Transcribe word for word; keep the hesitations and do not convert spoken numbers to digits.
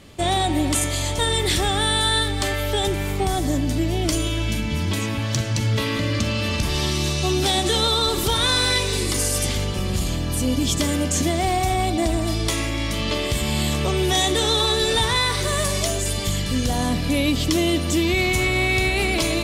Wenn es ein Hafen voller Licht. Und wenn du weinst, zieh dich deine Tränen. Und wenn du lachst, lach ich mit dir.